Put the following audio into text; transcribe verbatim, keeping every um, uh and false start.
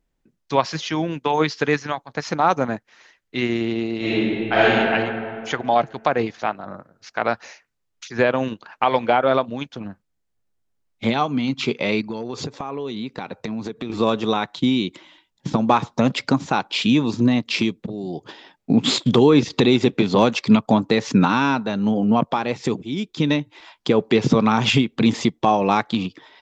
Tu assiste um, dois, três e não acontece nada, né? E aí, aí chegou uma hora que eu parei. Falei, ah, não, os caras fizeram, alongaram ela muito, né? Realmente é igual você falou aí, cara. Tem uns episódios lá que são bastante cansativos, né? Tipo, uns dois, três episódios que não acontece nada, não, não aparece o Rick, né? Que é o personagem principal lá que